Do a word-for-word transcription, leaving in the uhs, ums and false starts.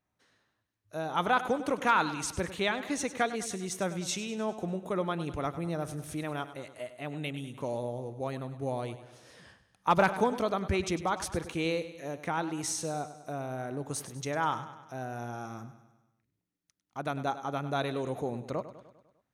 Uh, avrà contro Callis, perché anche se Callis gli sta vicino comunque lo manipola, quindi alla fine è, una, è, è un nemico, vuoi o non vuoi. Avrà contro Adam Page e Bucks perché uh, Callis uh, lo costringerà uh, ad, and- ad andare loro contro.